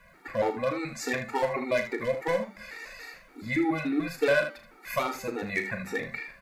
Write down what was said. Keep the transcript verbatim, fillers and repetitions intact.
problem, same problem like the GoPro, you will lose that faster than you can think.